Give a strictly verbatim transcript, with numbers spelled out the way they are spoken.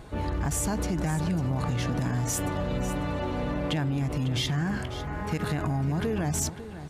از سطح دریا واقع شده است. جمعیت این شهر طبق آمار رسمی